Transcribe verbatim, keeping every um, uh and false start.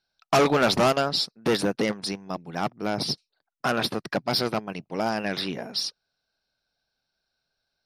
Algunes dones, des de temps immemorables, han estat capaces de manipular energies.